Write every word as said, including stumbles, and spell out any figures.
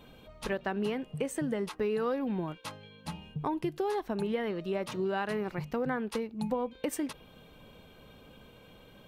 pero también es el del peor humor. Aunque toda la familia debería ayudar en el restaurante, Bob es el